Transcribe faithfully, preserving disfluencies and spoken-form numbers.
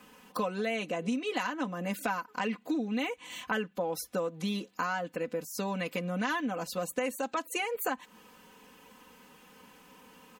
collega di Milano, ma ne fa alcune al posto di altre persone che non hanno la sua stessa pazienza.